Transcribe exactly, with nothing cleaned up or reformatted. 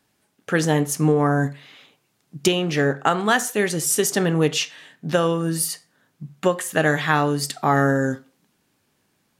presents more danger unless there's a system in which those books that are housed are